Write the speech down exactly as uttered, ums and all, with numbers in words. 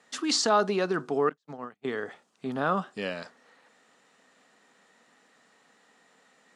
we saw the other Borgs more here, you know? Yeah.